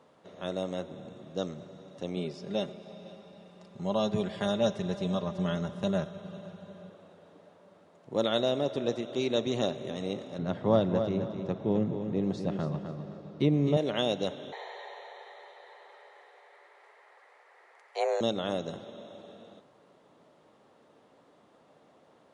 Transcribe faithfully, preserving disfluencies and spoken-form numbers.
علامات دم تمييز، لا، مراد الحالات التي مرت معنا الثلاث. والعلامات التي قيل بها يعني الأحوال التي تكون للمستحاضة إما العادة إما العادة